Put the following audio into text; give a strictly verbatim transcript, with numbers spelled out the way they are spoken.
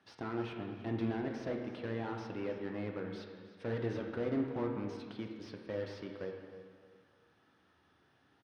astonishment, and do not excite the curiosity of your neighbors, for it is of great importance to keep this affair secret.